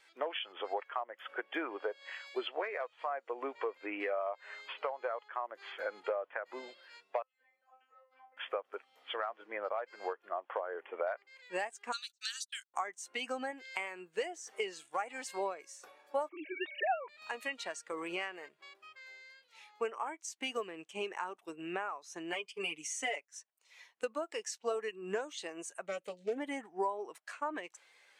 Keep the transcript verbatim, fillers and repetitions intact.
notions of what comics could do that was way outside the loop of the uh, stoned-out comics and uh, taboo stuff that surrounded me and that I'd been working on prior to that. That's Comics Master Art Spiegelman, and this is Writer's Voice. Welcome to the show. I'm Francesca Rhiannon. When Art Spiegelman came out with Maus in nineteen eighty-six, the book exploded notions about the limited role of comics